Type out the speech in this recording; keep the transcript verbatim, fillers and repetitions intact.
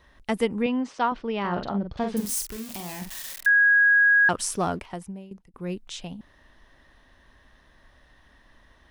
as it rings softly out on the pleasant spring air. Out slug has made the great change.